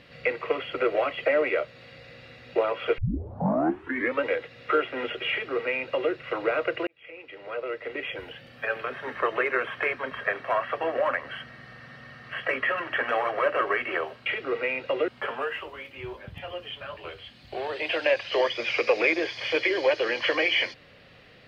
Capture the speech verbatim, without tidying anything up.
and close to the watch area. While severe imminent, persons should remain alert for rapidly changing weather conditions and listen for later statements and possible warnings. Stay tuned to NOAA Weather Radio. Should remain alert. Commercial radio and television outlets or internet sources for the latest severe weather information.